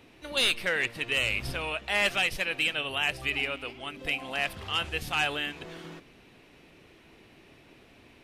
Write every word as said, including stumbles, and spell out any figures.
occurred today. So, as I said at the end of the last video, the one thing left on this island